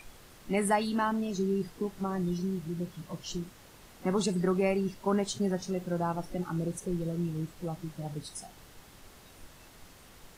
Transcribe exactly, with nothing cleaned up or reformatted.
Nezajímá mě, že jejich kluk má něžný hluboký oči, nebo že v drogériích konečně začali prodávat ten americký jelení lůj v kulatý krabičce.